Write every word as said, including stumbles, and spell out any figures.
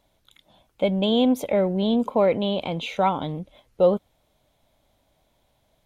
The names Irween Courtney and Shrawn both